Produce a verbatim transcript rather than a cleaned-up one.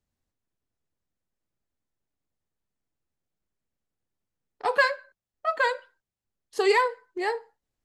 Okay. Okay. So yeah, yeah.